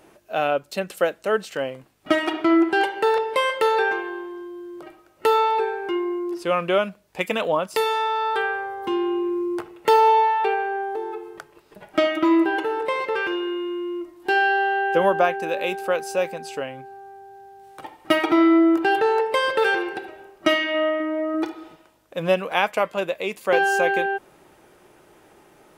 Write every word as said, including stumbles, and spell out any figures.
uh, tenth fret third string. See what I'm doing? Picking it once. Then we're back to the eighth fret second string. And then after I play the eighth fret second,